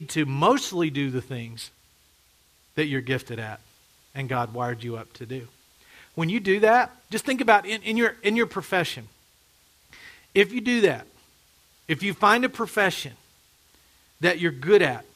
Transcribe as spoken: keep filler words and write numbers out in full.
to mostly do the things that you're gifted at and God wired you up to do. When you do that, just think about in, in your in your profession. If you do that, if you find a profession that you're good at